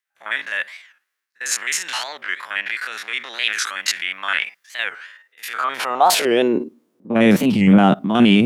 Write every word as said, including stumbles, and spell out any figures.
point that there's a reason to hold Bitcoin because we believe it's going to be money. So if you're coming from an Austrian way of thinking about money,